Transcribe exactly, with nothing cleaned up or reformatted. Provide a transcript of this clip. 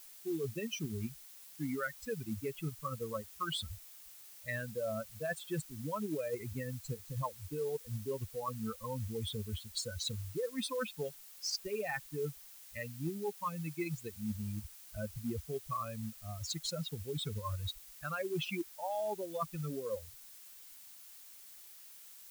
will eventually, through your activity, get you in front of the right person. And uh, that's just one way, again, to, to help build and build upon your own voiceover success. So get resourceful, stay active, and you will find the gigs that you need uh, to be a full-time, uh, successful voiceover artist. And I wish you all the luck in the world.